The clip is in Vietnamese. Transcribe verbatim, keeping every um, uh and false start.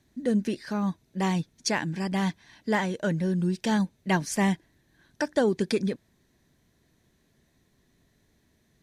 Đơn vị kho, đài, trạm radar lại ở nơi núi cao, đảo xa. Các tàu thực hiện nhiệm